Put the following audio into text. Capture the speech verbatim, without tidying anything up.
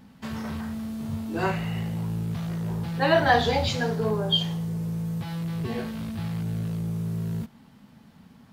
Да. Наверное, о женщинах думаешь. Нет.